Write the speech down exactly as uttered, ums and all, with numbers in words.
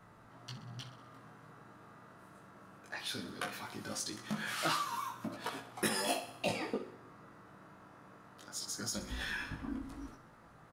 Actually really fucking dusty. That's disgusting.